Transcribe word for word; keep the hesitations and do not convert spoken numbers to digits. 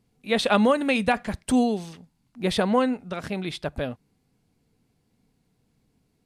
יש המון מידע כתוב, יש המון דרכים להשתפר.